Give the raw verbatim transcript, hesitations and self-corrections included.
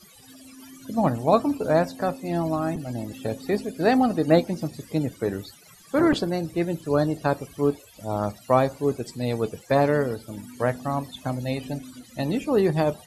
Good morning, welcome to Ask Coffee Online. My name is Chef Caesar. Today I'm going to be making some zucchini fritters. Fritter is a name given to any type of food, uh, fried food that's made with a batter or some breadcrumbs combination. And usually you have